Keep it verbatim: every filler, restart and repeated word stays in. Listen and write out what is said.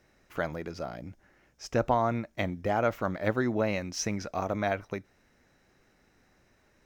friendly design. Step on and data from every weigh-in syncs automatically